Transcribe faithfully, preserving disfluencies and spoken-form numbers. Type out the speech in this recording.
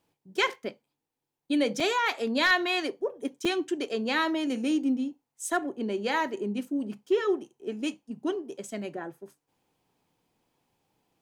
Gerte ina jeyaa e nyaameele ɓurɗe teeŋtude e nyaameele leydi ndi sabu ina yahda e ndefuuji keewɗi e leƴƴi gonɗi e Sénégal fof.